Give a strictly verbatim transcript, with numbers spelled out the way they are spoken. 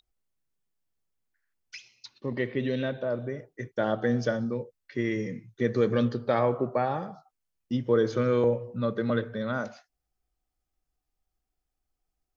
Porque es que yo en la tarde estaba pensando que, que tú de pronto estabas ocupada y por eso no, no te molesté más.